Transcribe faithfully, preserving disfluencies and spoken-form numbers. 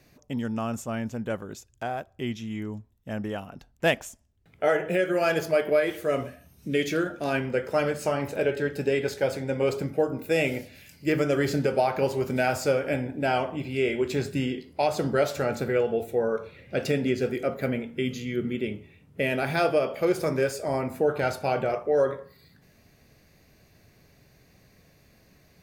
in your non-science endeavors at A G U and beyond. Thanks. All right. Hey, everyone. It's Mike White from Nature. I'm the climate science editor today, discussing the most important thing given the recent debacles with NASA and now E P A, which is the awesome restaurants available for attendees of the upcoming A G U meeting. And I have a post on this on forecast pod dot org.